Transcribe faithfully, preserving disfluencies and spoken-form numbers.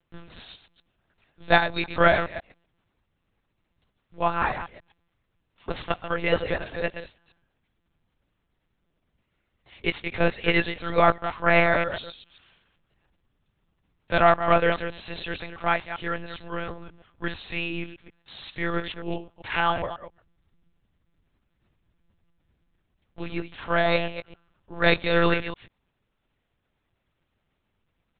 that we pray. Why? What's the real benefit? It's because it is through our prayers that our brothers and sisters in Christ here in this room receive spiritual power. Will you pray regularly?